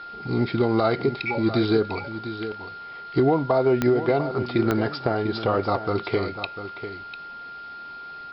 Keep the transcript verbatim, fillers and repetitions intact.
If you don't like it, you disable it. It won't bother you again until the next time you start Apple K.